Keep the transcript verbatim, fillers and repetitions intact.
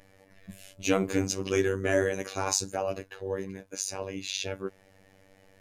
Junkins would later marry in the class of valedictorian Sally Shever.